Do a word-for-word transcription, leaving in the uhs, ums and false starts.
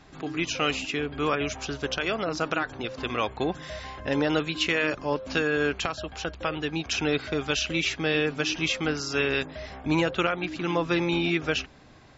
publiczność była już przyzwyczajona, zabraknie w tym roku. Mianowicie od czasów przedpandemicznych weszliśmy, weszliśmy z miniaturami filmowymi, weszliśmy